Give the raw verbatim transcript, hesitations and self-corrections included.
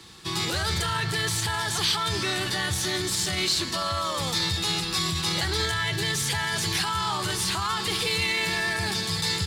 Well, darkness has a hunger that's insatiable, and lightness has a call that's hard to hear.